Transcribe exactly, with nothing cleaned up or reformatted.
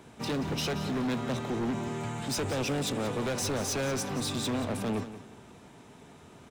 tiennent pour chaque kilomètre parcouru. Tout cet argent sera reversé à C R S Transfusion afin de